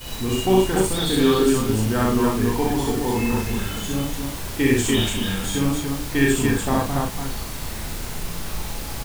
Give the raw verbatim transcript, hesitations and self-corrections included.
Los podcasts anteriores donde hablo de cómo se forma una generación, qué es una generación, qué es una etapa,